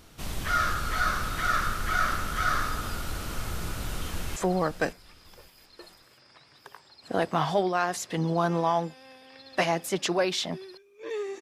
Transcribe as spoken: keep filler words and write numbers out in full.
Four, but I feel like my whole life's been one long bad situation.